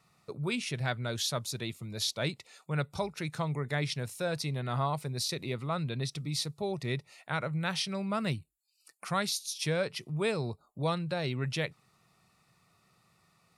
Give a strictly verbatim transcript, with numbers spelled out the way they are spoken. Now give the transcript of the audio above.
that we should have no subsidy from the state when a paltry congregation of thirteen and a half in the City of London is to be supported out of national money. Christ's Church will one day reject